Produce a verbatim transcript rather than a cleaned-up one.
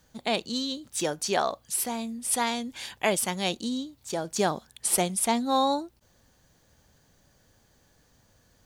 二一九九三三二三二一九九三三哦。